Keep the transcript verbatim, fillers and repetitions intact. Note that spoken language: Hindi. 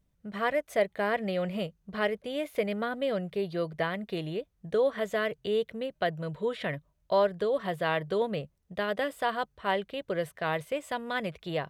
भारत सरकार ने उन्हें भारतीय सिनेमा में उनके योगदान के लिए दो हजार एक में पद्म भूषण और दो हजार दो में दादा साहब फाल्के पुरस्कार से सम्मानित किया।